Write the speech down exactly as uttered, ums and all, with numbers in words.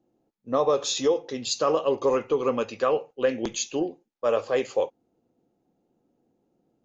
Nova acció que instal·la el corrector gramatical LanguageTool per a Firefox.